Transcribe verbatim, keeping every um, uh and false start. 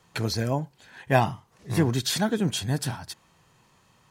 여보세요? 야, 이제 응. 우리 친하게 좀 지내자.